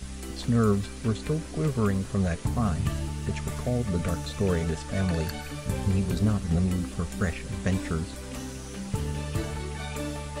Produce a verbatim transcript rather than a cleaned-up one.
Its nerves were still quivering from that climb, which recalled the dark story of his family, and he was not in the mood for fresh adventures.